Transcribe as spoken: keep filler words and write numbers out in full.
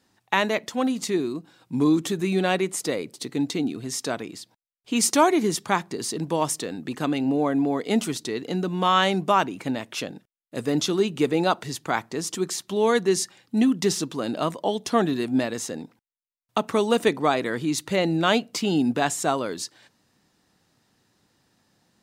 and at twenty-two moved to the United States to continue his studies. He started his practice in Boston, becoming more and more interested in the mind-body connection, eventually giving up his practice to explore this new discipline of alternative medicine. A prolific writer, he's penned nineteen bestsellers,